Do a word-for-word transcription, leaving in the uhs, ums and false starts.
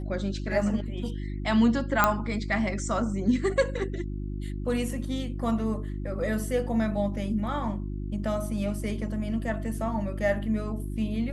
a gente cresce É muito muito, triste. é muito trauma que a gente carrega sozinho. Por isso que quando eu, eu sei como é bom ter irmão, então assim, eu sei que eu também não quero ter só uma, eu quero que meu filho